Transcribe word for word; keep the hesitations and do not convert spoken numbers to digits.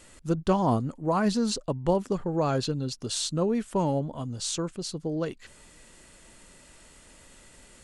The dawn rises above the horizon as the snowy foam on the surface of a lake.